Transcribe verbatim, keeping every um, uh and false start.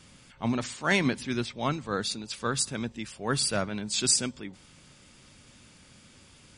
I'm going to frame it through this one verse, and it's First Timothy four seven. And it's just simply,